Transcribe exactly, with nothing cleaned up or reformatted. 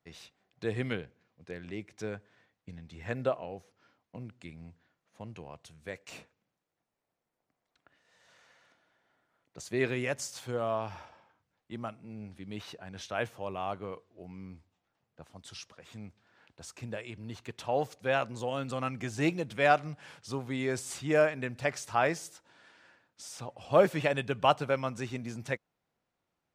ich der Himmel. Und er legte ihnen die Hände auf und ging von dort weg. Das wäre jetzt für jemanden wie mich eine Steilvorlage, um davon zu sprechen, dass Kinder eben nicht getauft werden sollen, sondern gesegnet werden, so wie es hier in dem Text heißt. Es ist häufig eine Debatte, wenn man sich in diesen Text